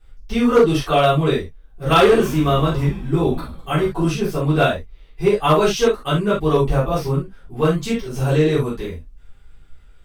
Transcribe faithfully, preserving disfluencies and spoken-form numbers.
तीव्र दुष्काळामुळे रायलसीमामधील लोक आणि कृषी समुदाय हे आवश्यक अन्न पुरवठ्यापासून वंचित झालेले होते.